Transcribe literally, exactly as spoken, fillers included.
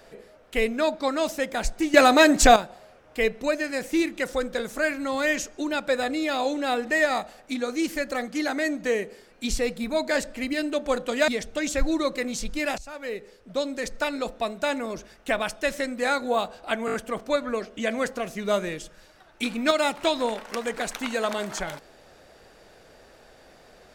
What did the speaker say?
que no conoce Castilla-La Mancha, que puede decir que Fuenteelfresno es una pedanía o una aldea y lo dice tranquilamente y se equivoca escribiendo Puerto Llano, y estoy seguro que ni siquiera sabe dónde están los pantanos que abastecen de agua a nuestros pueblos y a nuestras ciudades. Ignora todo lo de Castilla-La Mancha.